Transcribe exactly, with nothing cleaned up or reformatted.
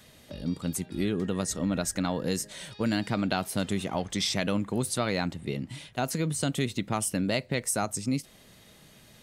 im Prinzip Öl oder was auch immer das genau ist. Und dann kann man dazu natürlich auch die Shadow- und Ghost-Variante wählen. Dazu gibt es natürlich die passenden Backpacks, da hat sich nichts